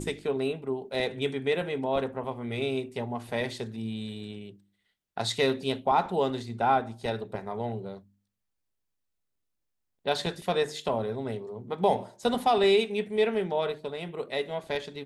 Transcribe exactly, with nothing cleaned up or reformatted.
sei que eu lembro, é, minha primeira memória provavelmente é uma festa de. Acho que eu tinha quatro anos de idade, que era do Pernalonga. Eu acho que eu te falei essa história, eu não lembro. Mas, bom, se eu não falei, minha primeira memória que eu lembro é de uma festa de